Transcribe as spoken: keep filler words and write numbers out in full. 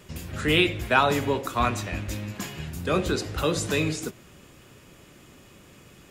Create valuable content. Don't just post things to